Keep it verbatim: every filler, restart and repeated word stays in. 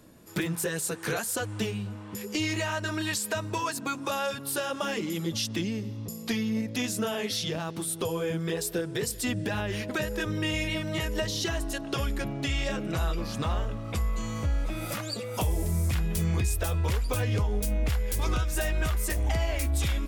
Принцесса красоты, и рядом лишь с тобой сбываются мои мечты. Ты, ты знаешь, я пустое место без тебя, и в этом мире мне для счастья только ты одна нужна. Оу, мы с тобой вдвоем вновь займемся этим